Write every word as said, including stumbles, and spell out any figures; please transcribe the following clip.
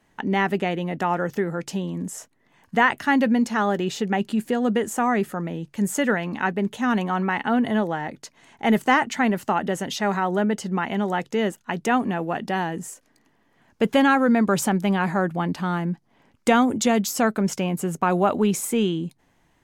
navigating a daughter through her teens. That kind of mentality should make you feel a bit sorry for me, considering I've been counting on my own intellect, and if that train of thought doesn't show how limited my intellect is, I don't know what does. But then I remember something I heard one time. Don't judge circumstances by what we see.